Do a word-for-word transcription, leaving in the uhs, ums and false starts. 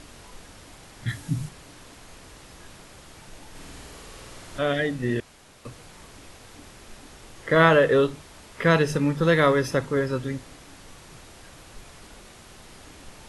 Ai, Deus. Cara, eu. Cara, isso é muito legal, essa coisa do